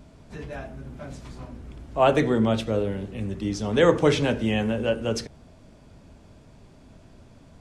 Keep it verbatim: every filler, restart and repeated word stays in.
did that in the defensive zone? Oh, I think we were much better in, in the D zone. They were pushing at the end. That, that, that's